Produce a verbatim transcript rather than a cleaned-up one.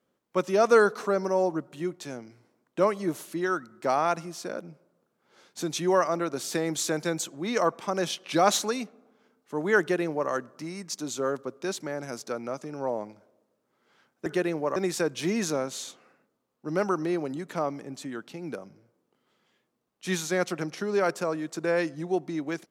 But the other criminal rebuked him. "Don't you fear God," he said. "Since you are under the same sentence, we are punished justly, for we are getting what our deeds deserve, but this man has done nothing wrong." They're getting what. And he said, "Jesus, remember me when you come into your kingdom." Jesus answered him, "Truly I tell you, today you will be with me